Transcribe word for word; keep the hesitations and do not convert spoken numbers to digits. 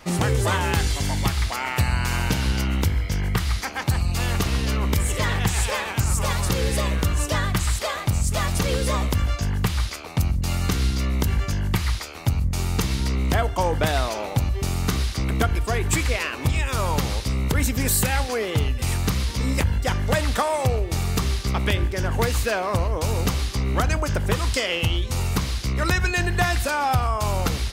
Taco Bell, Kentucky Fried Chicken, meow, Greasy Fish Sandwich, yuck yuck Glencoe, a pig and a whistle, running with the fiddle case. You're living in the dance hall.